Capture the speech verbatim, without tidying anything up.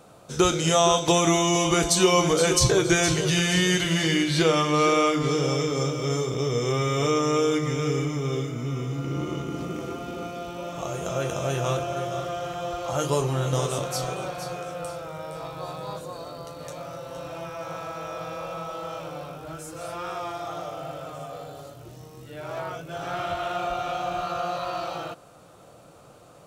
دنیا غروب جمعه چه دلگیر میشم های های های های های قربون نالات